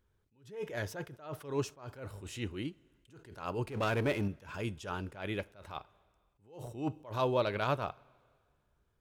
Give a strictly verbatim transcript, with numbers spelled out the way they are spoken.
مجھے ایک ایسا کتاب فروش پا کر خوشی ہوئی جو کتابوں کے بارے میں انتہائی جانکاری رکھتا تھا۔ وہ خوب پڑھا ہوا لگ رہا تھا۔